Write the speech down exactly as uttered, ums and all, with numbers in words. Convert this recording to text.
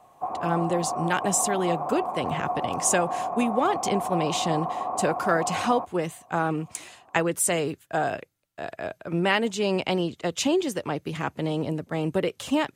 Um, there's not necessarily a good thing happening. So we want inflammation to occur to help with, um, I would say, uh, uh, managing any uh, changes that might be happening in the brain, but it can't